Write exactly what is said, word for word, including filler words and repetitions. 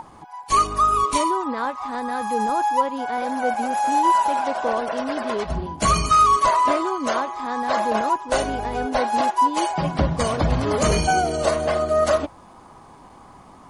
Hello Narthana, do not worry, I am with you, please pick the call immediately. Hello Narthana, do not worry, I am with you, please pick the call immediately.